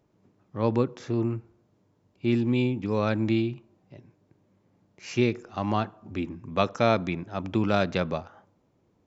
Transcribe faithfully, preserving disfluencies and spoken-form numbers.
Robert Soon, Hilmi Johandi, and Shaikh Ahmad Bin Bakar Bin Abdullah Jabbar